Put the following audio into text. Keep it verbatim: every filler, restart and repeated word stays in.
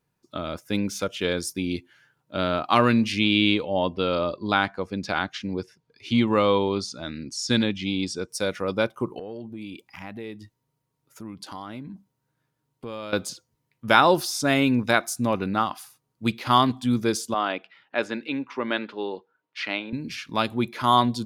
uh, things such as the uh, R N G or the lack of interaction with heroes and synergies, et cetera. That could all be added through time. But Valve's saying that's not enough. We can't do this like as an incremental change. Like we can't